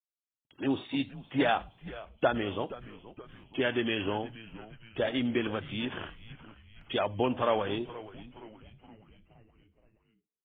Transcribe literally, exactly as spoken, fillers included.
mais aussi tu as ta maison, tu as des maisons, tu as une belle voiture, tu as bon travail,